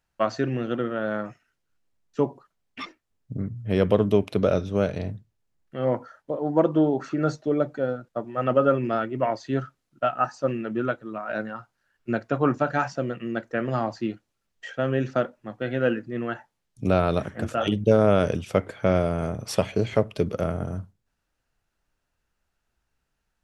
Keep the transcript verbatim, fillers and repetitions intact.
عصير من غير آه، سكر. مم. هي برضو بتبقى أذواق يعني. اه، وبرضو في ناس تقول لك آه، طب ما انا بدل ما اجيب عصير، لا احسن بيقول لك الع- يعني انك تاكل الفاكهة احسن من انك تعملها عصير. مش فاهم ايه الفرق، ما كده كده الاتنين واحد. لا لا، انت كفايدة الفاكهة صحيحة بتبقى